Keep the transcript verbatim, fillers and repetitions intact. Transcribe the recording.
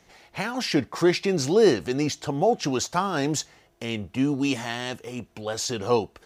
How should Christians live in these tumultuous times, and do we have a blessed hope?